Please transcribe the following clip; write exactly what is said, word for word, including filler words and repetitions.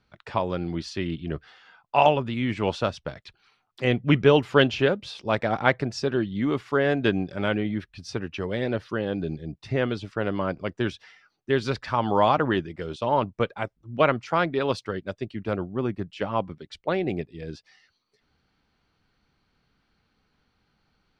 Cullen, we see, you know, all of the usual suspects. And we build friendships. Like I, I consider you a friend, and, and I know you've considered Joanne a friend, and, and Tim is a friend of mine. Like there's there's this camaraderie that goes on. But I, what I'm trying to illustrate, and I think you've done a really good job of explaining it, is